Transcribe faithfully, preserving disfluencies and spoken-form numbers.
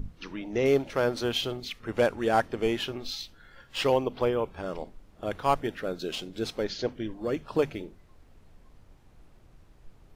rename transitions, prevent reactivations, show on the playout panel. Uh, copy a transition just by simply right-clicking